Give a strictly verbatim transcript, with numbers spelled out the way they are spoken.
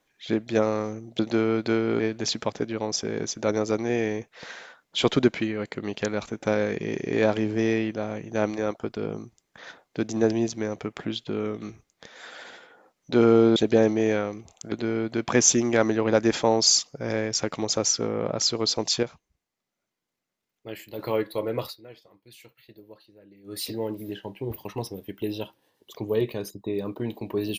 J'ai bien de, de, de les supporter durant ces, ces dernières années, et surtout depuis ouais, que Mikel Arteta est, est arrivé, il a, il a amené un peu de, de dynamisme et un peu plus de, de j'ai bien aimé euh, de, de pressing, améliorer la défense, et ça commence à se, à se ressentir. Ouais, je suis d'accord avec toi. Même Arsenal, j'étais un peu surpris de voir qu'ils allaient aussi loin en Ligue des Champions. Franchement, ça m'a fait plaisir. Parce qu'on voyait que c'était un peu une composition